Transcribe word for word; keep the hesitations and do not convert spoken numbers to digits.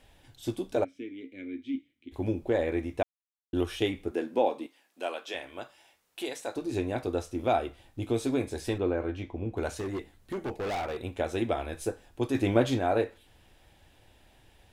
Su tutta la serie R G, che comunque ha ereditato lo shape del body dalla Gem, che è stato disegnato da Steve Vai. Di conseguenza, essendo la R G comunque la serie più popolare in casa Ibanez, potete immaginare